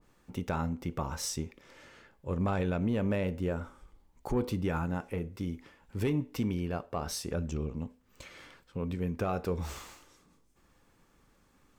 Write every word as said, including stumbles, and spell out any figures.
tanti tanti passi. Ormai la mia media quotidiana è di ventimila passi al giorno. Sono diventato